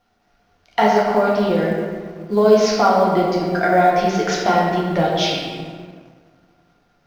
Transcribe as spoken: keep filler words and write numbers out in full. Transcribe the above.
As a courtier, Lois followed the Duke around his expanding duchy.